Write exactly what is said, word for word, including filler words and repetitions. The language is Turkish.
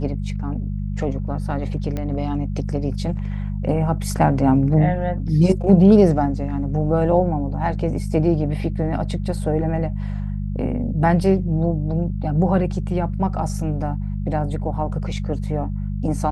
girip çıkan çocuklar sadece fikirlerini beyan ettikleri için e, hapislerde. Yani bu, Evet. biz bu değiliz bence, yani bu böyle olmamalı. Herkes istediği gibi fikrini açıkça söylemeli. E, bence bu, bu, yani bu hareketi yapmak aslında birazcık o halkı kışkırtıyor. İnsan